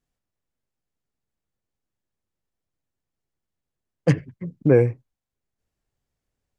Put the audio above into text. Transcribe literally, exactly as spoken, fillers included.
네.